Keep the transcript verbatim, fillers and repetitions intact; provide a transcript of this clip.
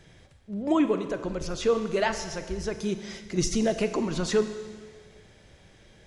Muy bonita conversación, gracias a quien dice aquí, Cristina, qué conversación